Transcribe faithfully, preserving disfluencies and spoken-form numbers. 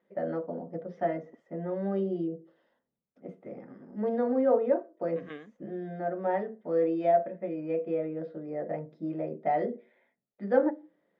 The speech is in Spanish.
¿no? Como que tú sabes, este, no muy, este, muy, no muy obvio, Ujú. pues normal, podría, preferiría que ella viva su vida tranquila y tal. De todas